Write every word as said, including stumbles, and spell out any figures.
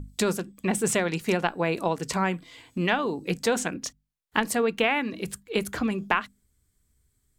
Does it necessarily feel that way all the time? No, it doesn't. And so again, it's it's coming back